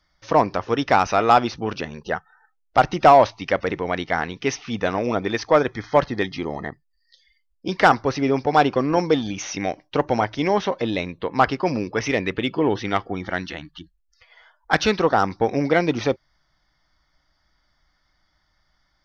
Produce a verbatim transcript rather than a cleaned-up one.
affronta fuori casa l'Avis Burgentia. Partita ostica per i pomaricani, che sfidano una delle squadre più forti del girone. In campo si vede un Pomarico non bellissimo, troppo macchinoso e lento, ma che comunque si rende pericoloso in alcuni frangenti. A centrocampo un grande Giuseppe